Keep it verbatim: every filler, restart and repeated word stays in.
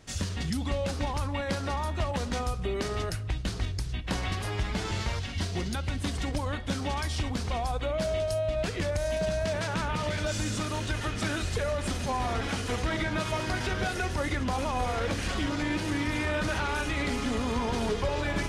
You go one way and I'll go another. When nothing seems to work, then why should we bother? Yeah, we let these little differences tear us apart. They're breaking up our friendship and they're breaking my heart. You need me and I need you. If only